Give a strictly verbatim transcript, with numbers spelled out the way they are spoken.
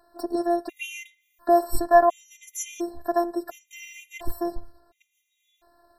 Tydi fe gwir beth sydd ar ôl i ti fyddai'n ddigon.